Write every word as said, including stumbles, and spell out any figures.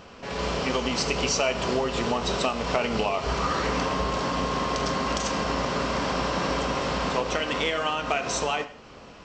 It'll be sticky side towards you once it's on the cutting block. So I'll turn the air on by the slide.